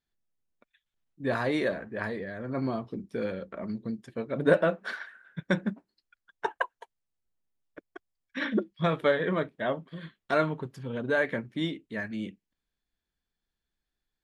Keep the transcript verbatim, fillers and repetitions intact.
دي حقيقة دي حقيقة، يعني أنا لما كنت لما كنت في الغردقة هفهمك يا عم. أنا لما كنت في الغردقة كان في يعني